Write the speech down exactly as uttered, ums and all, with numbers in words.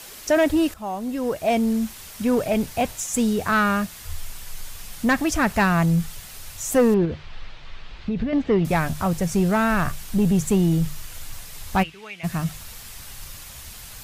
เจ้าหน้าที่ของ ยู เอ็น ยู เอ็น เอช ซี อาร์ นักวิชาการสื่อมีเพื่อนสื่ออย่างอัลจาซีรา บี บี ซี ไปด้วยนะคะ